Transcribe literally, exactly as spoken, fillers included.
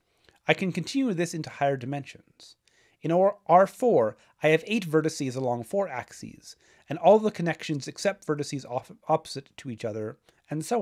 I can continue this into higher dimensions. In R four, I have eight vertices along four axes, and all the connections except vertices off opposite to each other, and so